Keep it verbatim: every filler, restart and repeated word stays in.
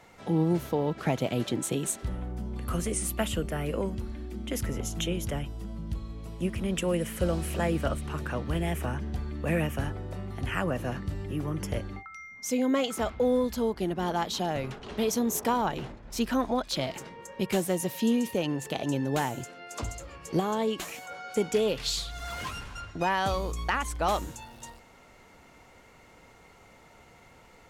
All four credit agencies. Because it's a special day, or just because it's a Tuesday, you can enjoy the full-on flavour of pucker whenever, wherever, and however you want it. So your mates are all talking about that show, but it's on Sky, so you can't watch it, because there's a few things getting in the way. Like the dish. Well, that's gone.